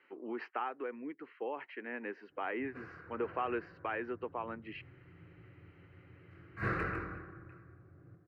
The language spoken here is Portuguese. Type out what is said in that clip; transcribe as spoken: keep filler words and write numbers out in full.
O Estado é muito forte, né, nesses países. Quando eu falo esses países, eu estou falando de